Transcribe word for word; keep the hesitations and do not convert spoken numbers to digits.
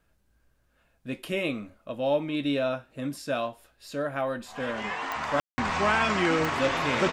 The king of all media himself, Sir Howard Stern, crown you the king.